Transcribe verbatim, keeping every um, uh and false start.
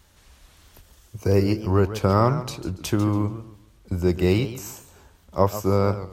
They returned to the gates of the